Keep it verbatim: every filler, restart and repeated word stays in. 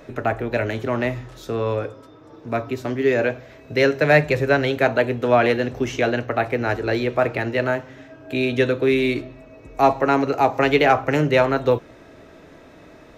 पटाखे वगैरह नहीं चलाने। सो बाकी समझ लो यार, दिल तो वह किसी का नहीं करता कि दिवाली दिन खुशी वाले दिन पटाखे ना चलाइए, पर कहते ना कि जो कोई अपना मतलब अपना जो अपने होंगे उन्होंने दुख